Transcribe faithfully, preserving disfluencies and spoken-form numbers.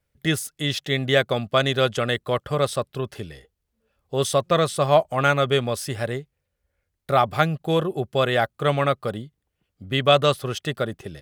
British East India କମ୍ପାନୀର ଜଣେ କଠୋର ଶତ୍ରୁ ଥିଲେ ଓ ସତର ଶହ ଅଣାନବେ ମସିହାରେ ଟ୍ରାଭାଙ୍କୋର ଉପରେ ଆକ୍ରମଣ କରି ବିବାଦ ସୃଷ୍ଟି କରିଥିଲେ ।